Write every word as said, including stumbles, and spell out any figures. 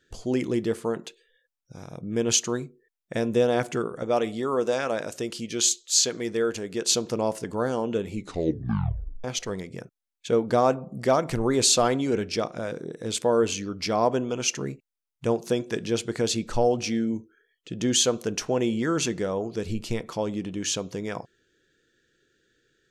completely different uh, ministry. And then after about a year of that, I, I think he just sent me there to get something off the ground, and he called me pastoring again. So God God can reassign you at a jo- uh, as far as your job in ministry. Don't think that just because he called you to do something twenty years ago that he can't call you to do something else.